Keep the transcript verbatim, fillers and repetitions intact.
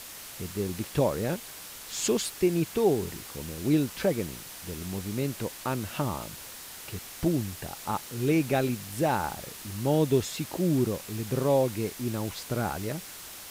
e del Victoria, sostenitori come Will Tregeny del movimento Unharmed, che punta a legalizzare in modo sicuro le droghe in Australia,